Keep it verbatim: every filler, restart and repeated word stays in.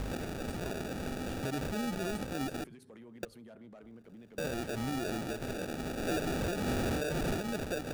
physics पढ़ी होगी दसवीं ग्यारहवीं बारहवीं में कभी न कभी